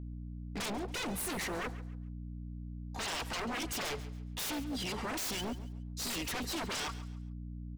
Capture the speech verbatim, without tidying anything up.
人更自如。化繁为简，生于无形，以出一瓦。